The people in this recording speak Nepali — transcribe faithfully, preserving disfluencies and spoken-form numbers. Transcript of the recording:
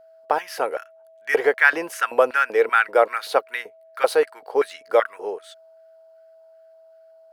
तपाईसँग दीर्घकालीन सम्बन्ध निर्माण गर्न सक्ने कसैको खोजी गर्नुहोस्।